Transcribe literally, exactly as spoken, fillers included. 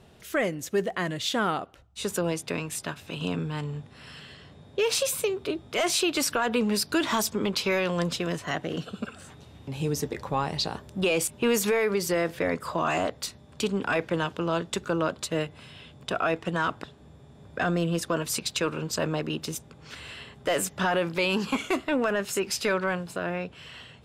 Friends with Anna Sharp. She was always doing stuff for him, and yeah, she seemed, as she described him, was good husband material and she was happy. And he was a bit quieter. Yes, he was very reserved, very quiet, didn't open up a lot. It took a lot to, to open up. I mean, he's one of six children, so maybe just that's part of being one of six children, so...